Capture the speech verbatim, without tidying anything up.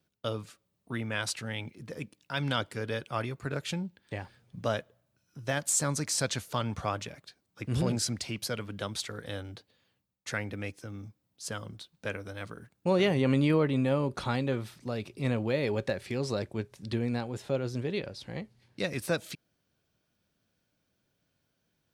of remastering. I'm not good at audio production. Yeah. But that sounds like such a fun project. Like mm-hmm. pulling some tapes out of a dumpster and trying to make them sound better than ever. Well, yeah. I mean, you already know kind of like in a way what that feels like with doing that with photos and videos, right? Yeah. It's that fe-